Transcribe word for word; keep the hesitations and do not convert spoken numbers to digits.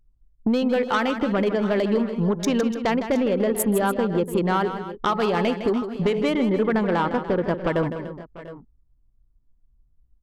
நீங்கள் அனைத்து வணிகங்களையும் முற்றிலும் தனித்தனி எல் எல் சியாக இயக்கினால் அவை அனைத்தும் வெவ்வேறு நிறுவனங்களாக கருதப்படும்.